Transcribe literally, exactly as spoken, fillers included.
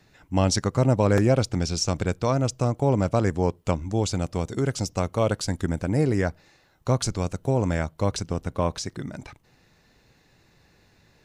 Mansikkakarnevaalien järjestämisessä on pidetty ainoastaan kolme välivuotta vuosina tuhatyhdeksänsataakahdeksankymmentäneljä, kaksituhattakolme ja kaksituhattakaksikymmentä.